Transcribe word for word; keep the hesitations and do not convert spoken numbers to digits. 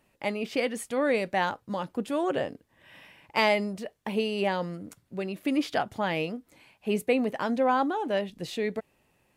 and he shared a story about Michael Jordan. And he, um, when he finished up playing, he's been with Under Armour, the, the shoe brand.